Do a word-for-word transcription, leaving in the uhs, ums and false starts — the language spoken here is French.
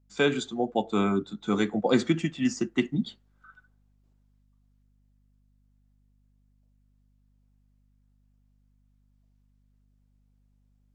fait justement pour te, te, te récompenser? Est-ce que tu utilises cette technique?